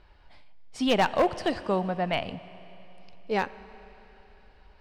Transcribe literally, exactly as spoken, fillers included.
Zie je daar ook terugkomen bij mij? Ja.